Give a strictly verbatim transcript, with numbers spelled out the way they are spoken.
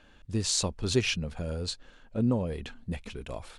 This supposition of hers annoyed Nekhludoff.